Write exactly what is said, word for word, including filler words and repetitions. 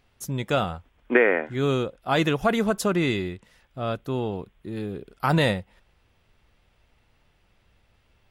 않습니까? 네. 그 아이들 화리화철이 아, 또 그, 안에